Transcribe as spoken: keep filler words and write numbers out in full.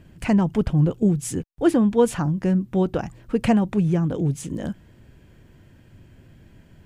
看到不同的物质。为什么波长跟波短会看到不一样的物质呢？